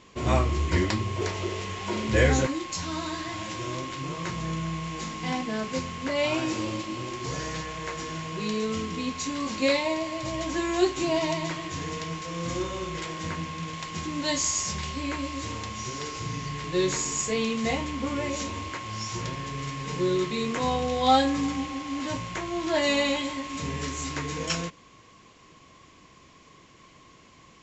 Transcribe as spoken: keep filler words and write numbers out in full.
of you. There's a another place we'll be together again. This kiss, this same embrace will be more wonderful than